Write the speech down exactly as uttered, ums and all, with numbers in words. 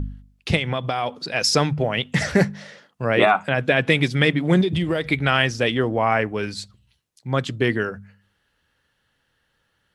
came about at some point, right? Yeah. And I, I think it's maybe, when did you recognize that your why was much bigger